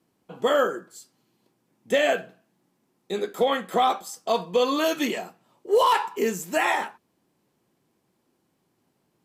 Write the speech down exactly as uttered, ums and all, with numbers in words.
birds dead in the corn crops of Bolivia. What is that?